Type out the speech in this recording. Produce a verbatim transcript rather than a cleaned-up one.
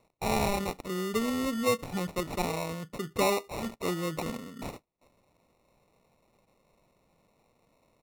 and leave your comfort zone to go after your dreams.